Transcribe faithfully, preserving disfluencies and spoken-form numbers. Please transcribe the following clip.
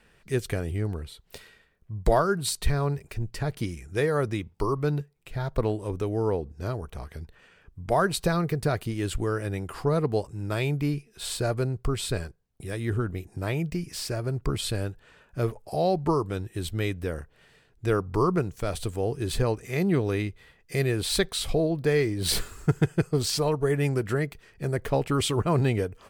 It's kind of humorous. Bardstown, Kentucky. They are the bourbon capital of the world. Now we're talking. Bardstown, Kentucky is where an incredible ninety-seven percent, yeah, you heard me, ninety-seven percent of all bourbon is made there. Their bourbon festival is held annually and is six whole days of celebrating the drink and the culture surrounding it.